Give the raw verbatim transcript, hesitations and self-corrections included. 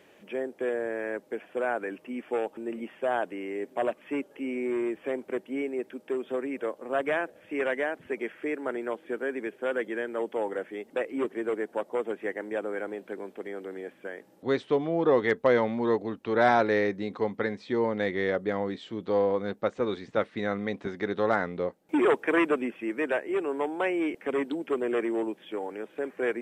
Gente per strada, il tifo negli stadi, palazzetti sempre pieni e tutto esaurito, ragazzi e ragazze che fermano i nostri atleti per strada chiedendo autografi. Beh, io credo che qualcosa sia cambiato veramente con Torino duemilasei. Questo muro, che poi è un muro culturale di incomprensione che abbiamo vissuto nel passato, si sta finalmente sgretolando? Io credo di sì. Veda, io non ho mai creduto nelle rivoluzioni, ho sempre